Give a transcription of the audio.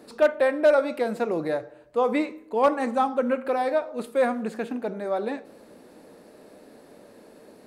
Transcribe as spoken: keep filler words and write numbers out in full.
उसका टेंडर अभी कैंसिल हो गया है, तो अभी कौन एग्जाम कंडक्ट कराएगा उस पर हम डिस्कशन करने वाले हैं।